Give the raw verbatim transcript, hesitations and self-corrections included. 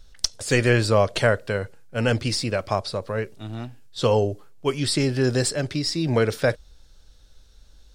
say there's a character, an N P C that pops up, right? Mm-hmm. So what you say to this N P C might affect